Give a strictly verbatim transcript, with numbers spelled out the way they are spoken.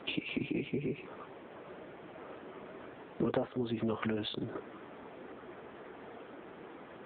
Nur das muss ich noch lösen.